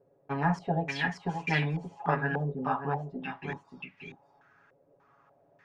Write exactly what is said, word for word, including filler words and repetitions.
une insurrection islamique provenant du nord-ouest du pays.